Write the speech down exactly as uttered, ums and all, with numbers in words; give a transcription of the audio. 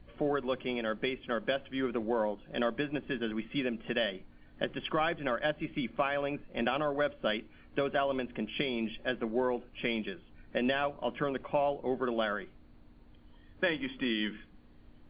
forward-looking and are based on our best view of the world and our businesses as we see them today. As described in our S E C filings and on our website, those elements can change as the world changes. And now I'll turn the call over to Larry. Thank you, Steve.